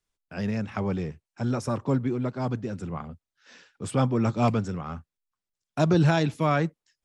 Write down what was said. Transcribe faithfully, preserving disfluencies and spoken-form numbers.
عينين حواليه. هلا صار كل بيقول لك اه بدي انزل معه، عثمان بيقول لك اه بنزل معه. قبل هاي الفايت